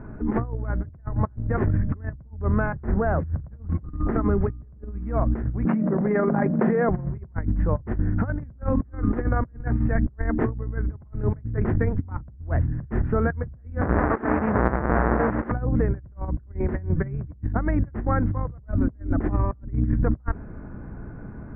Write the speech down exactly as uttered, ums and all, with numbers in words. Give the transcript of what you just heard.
Mo as I count my dough. Grand Puba Maxwell. Doogie coming with the New York. We keep it real like jail when we might talk. Honey's no drugs when I'm in that check. Grand Puba is the one who makes they stink box wet. So let me tell you something, ladies. It's floating, it's all cream and baby. I made this one for the brothers in the party to find